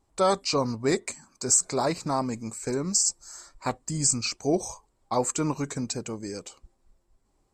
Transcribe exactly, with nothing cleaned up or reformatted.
Charakter John Wick des gleichnamigen Films hat diesen Spruch auf den Rücken tätowiert.